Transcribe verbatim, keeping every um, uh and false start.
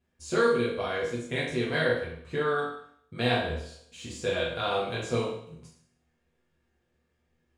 conservative bias. It's anti-American, pure madness, she said. Um, and so